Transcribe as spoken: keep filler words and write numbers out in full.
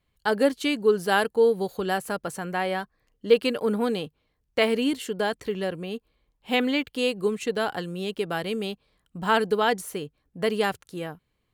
اگرچہ گلزار کو وہ خلاصہ پسند آیا لیکن انہوں نے تحریر شدہ تھرلر میں ہیملیٹ کے گمشدہ المیے کے بارے میں بھاردواج سے دریافت کیا۔